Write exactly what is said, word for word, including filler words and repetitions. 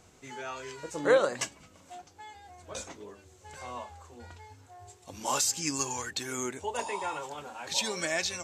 value. That's a really? It's musky lure. Oh, cool. A musky lure, dude. Pull that thing down. I want to. Could you imagine?